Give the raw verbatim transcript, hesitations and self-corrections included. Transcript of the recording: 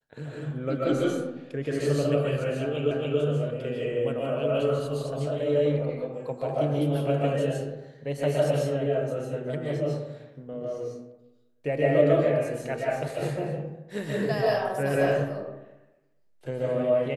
Locos. Creo que esos son los mejores amigos, amigos en los que, bueno, algunos nos animan ahí, ahí com- compartimos una parte de esa, de esa personalidad. Entonces, al menos nos te haría loco que nos haces caso. Claro, por Pero, supuesto. pero